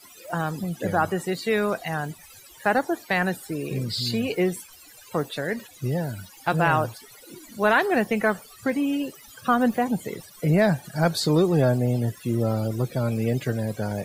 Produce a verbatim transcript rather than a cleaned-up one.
um, about this issue. And Fed Up with Fantasy, mm-hmm. she is tortured yeah. about yeah. what I'm going to think are pretty common fantasies. Yeah, absolutely. I mean, if you uh, look on the internet, uh,